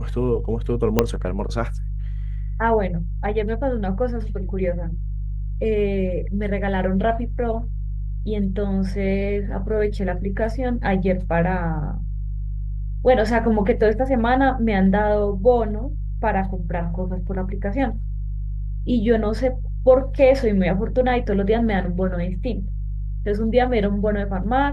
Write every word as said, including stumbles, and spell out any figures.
¿Cómo estuvo, cómo estuvo tu almuerzo? ¿Qué almorzaste? Ah, bueno, ayer me pasó una cosa súper curiosa. Eh, me regalaron Rappi Pro y entonces aproveché la aplicación ayer para, bueno, o sea, como que toda esta semana me han dado bonos para comprar cosas por la aplicación. Y yo no sé por qué soy muy afortunada y todos los días me dan un bono distinto. Entonces un día me dieron un bono de farmacia.